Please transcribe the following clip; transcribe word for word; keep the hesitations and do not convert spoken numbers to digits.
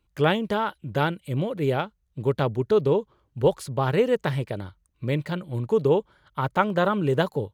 Client ᱟᱜ ᱫᱟᱱ ᱮᱢᱚᱜ ᱨᱮᱭᱟᱜ ᱜᱚᱴᱟᱵᱩᱴᱟᱹ ᱫᱚ ᱵᱚᱠᱥ ᱵᱟᱦᱨᱮ ᱨᱮ ᱛᱟᱦᱮᱸ ᱠᱟᱱᱟ, ᱢᱮᱱᱠᱷᱟᱱ ᱩᱱᱠᱩ ᱫᱚ ᱟᱛᱟᱝ ᱫᱟᱨᱟᱢ ᱞᱮᱫᱟ ᱠᱚ ᱾